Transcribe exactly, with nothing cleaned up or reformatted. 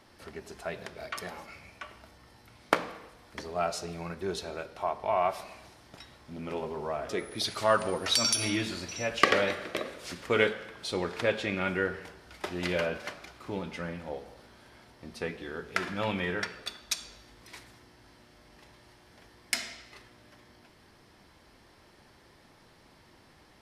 Forget to tighten it back down. Because the last thing you want to do is have that pop off in the middle of a ride. Take a piece of cardboard or something to use as a catch tray. We put it so we're catching under the uh, coolant drain hole. And take your eight millimeter